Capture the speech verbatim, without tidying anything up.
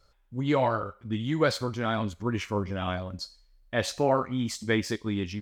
we are the U S Virgin Islands, British Virgin Islands, as far east basically as you